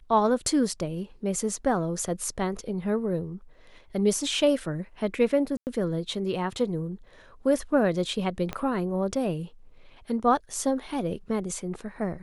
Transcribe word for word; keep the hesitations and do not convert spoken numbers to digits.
All of Tuesday, Missus Bellows had spent in her room, and Missus Schaefer had driven to the village in the afternoon with word that she had been crying all day, and bought some headache medicine for her.